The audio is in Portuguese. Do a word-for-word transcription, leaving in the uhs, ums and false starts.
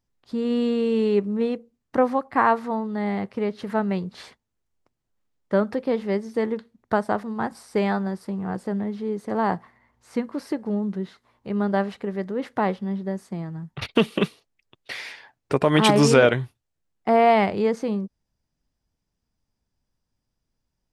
que me provocavam, né, criativamente. Tanto que às vezes ele passava uma cena, assim, uma cena de, sei lá, cinco segundos e mandava escrever duas páginas da cena. Totalmente do Aí, zero. é, e assim,